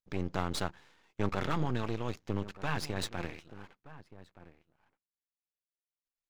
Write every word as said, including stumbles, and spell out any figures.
pintaansa, jonka Ramone oli loihtinut pääsiäisväreillään.